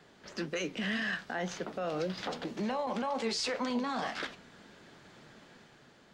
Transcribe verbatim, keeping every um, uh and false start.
To be, I suppose. No, no, there's certainly not.